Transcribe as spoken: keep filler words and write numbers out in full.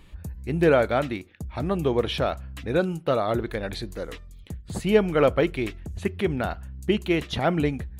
ಇಂದಿರಾ ಗಾಂಧಿ ಹನ್ನೊಂದು ವರ್ಷ ನಿರಂತರ ಆಳ್ವಿಕೆ ನಡೆಸಿದ್ದರು. ಸಿಎಂಗಳ ಪೈಕಿ ಸಿಕ್ಕಿಂನ ಪಿ ಕೆ ಚಾಮ್ಲಿಂಗ್